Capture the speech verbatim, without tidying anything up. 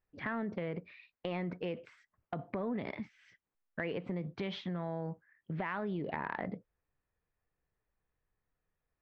talented, and it's a bonus, right? It's an additional value add.